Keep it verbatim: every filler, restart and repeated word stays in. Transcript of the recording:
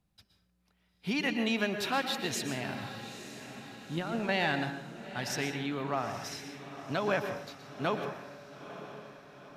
He didn't even touch this man. Young man, I say to you, arise. No effort, no